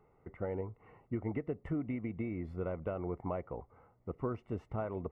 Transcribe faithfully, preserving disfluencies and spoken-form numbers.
training, you can get the two D V Ds that I've done with Michael. The first is titled The